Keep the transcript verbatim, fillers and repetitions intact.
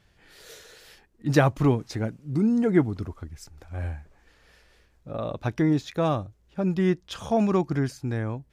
이제 앞으로 제가 눈여겨보도록 하겠습니다. 네. 어, 박경희 씨가 현디 처음으로 글을 쓰네요.